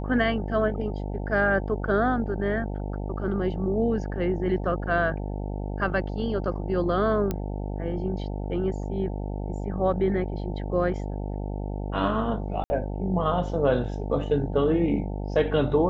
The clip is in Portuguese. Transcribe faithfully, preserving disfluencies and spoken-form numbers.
né, então a gente fica tocando, né, tocando umas músicas, ele toca cavaquinho, eu toco violão, aí a gente tem esse, esse hobby, né, que a gente gosta. Ah, cara, que massa, velho. Você gosta então de... Você é cantor?